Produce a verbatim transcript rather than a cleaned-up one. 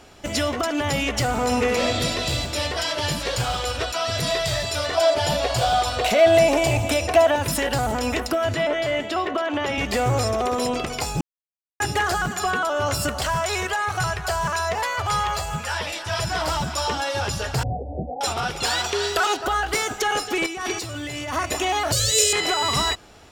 जो बनाई जाओगे खेले के करा से रंग करे जो बनाई जाऊं कहाँ पास थाई रहता है नहीं जगह पास टेम्परेचर पिया चुलिया के